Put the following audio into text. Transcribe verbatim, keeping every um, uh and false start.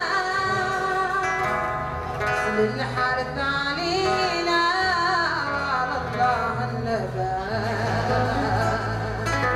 من حالتنا علينا على الله النبات